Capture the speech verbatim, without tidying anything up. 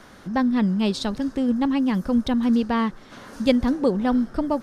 ban hành ngày sáu tháng tư năm hai nghìn không trăm hai mươi ba, danh thắng Bửu Long không bao